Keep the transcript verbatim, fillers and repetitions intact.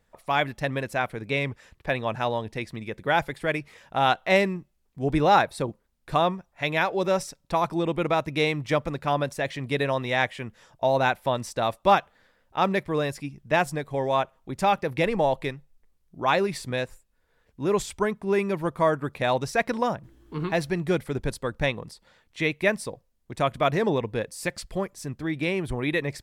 five to ten minutes after the game, depending on how long it takes me to get the graphics ready. Uh, and we'll be live. So come hang out with us, talk a little bit about the game, jump in the comment section, get in on the action, all that fun stuff. But I'm Nick Berlansky. That's Nick Horwat. We talked Evgeny Malkin, Riley Smith, little sprinkling of Rickard Rakell. The second line mm-hmm. has been good for the Pittsburgh Penguins. Jake Guentzel, we talked about him a little bit. Six points in three games when we didn't expect